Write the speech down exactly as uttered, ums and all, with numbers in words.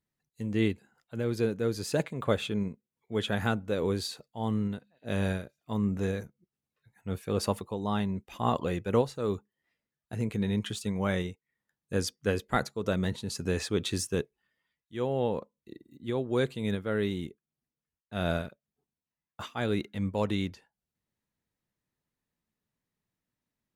Indeed. And there was a there was a second question which I had that was on uh, on the kind of philosophical line partly, but also I think in an interesting way. There's there's practical dimensions to this, which is that you're you're working in a very uh, highly embodied